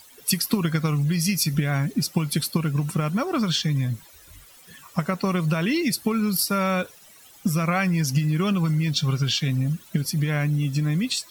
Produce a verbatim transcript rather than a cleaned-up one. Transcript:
текстуры, которые вблизи тебя, используют текстуры, грубо говоря, одного разрешения, а которые вдали используются заранее сгенеренного меньшего разрешения. И у тебя не динамический,